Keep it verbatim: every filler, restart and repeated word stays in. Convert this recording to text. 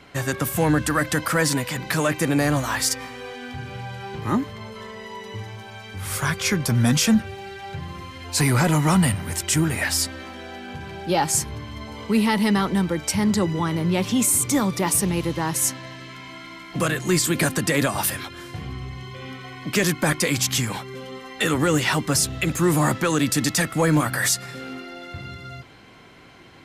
that the former Director Kresnik had collected and analyzed. Huh? Fractured dimension? So you had a run-in with Julius? Yes. We had him outnumbered ten to one, and yet he still decimated us. But at least we got the data off him. Get it back to H Q. It'll really help us improve our ability to detect way markers.